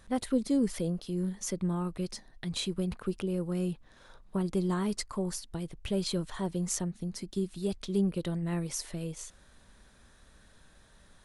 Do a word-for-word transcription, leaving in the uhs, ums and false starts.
"That will do, thank you," said Margaret, and she went quickly away, while delight caused by the pleasure of having something to give yet lingered on Mary's face.